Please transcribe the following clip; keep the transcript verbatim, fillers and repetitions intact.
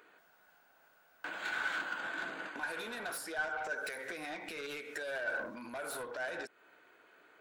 माहिरीन नफ्सियात कहते हैं कि एक मर्ज होता है